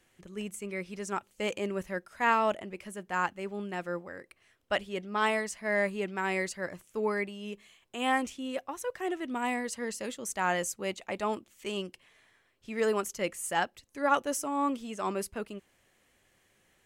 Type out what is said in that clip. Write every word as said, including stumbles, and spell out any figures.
The lead singer, he does not fit in with her crowd, and because of that, they will never work. But he admires her, he admires her authority, and he also kind of admires her social status, which I don't think he really wants to accept throughout the song. He's almost poking